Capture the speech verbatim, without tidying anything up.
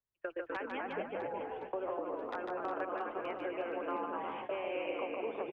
de España, por algunos reconocimientos y algunos eh, concursos